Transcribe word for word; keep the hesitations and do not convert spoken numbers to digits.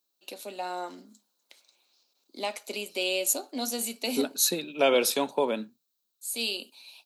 que fue la, la actriz de eso. No sé si te... La, sí, la versión joven. Sí,